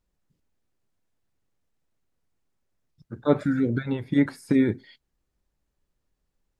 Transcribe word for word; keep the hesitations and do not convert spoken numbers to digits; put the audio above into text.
C'est pas toujours bénéfique. C'est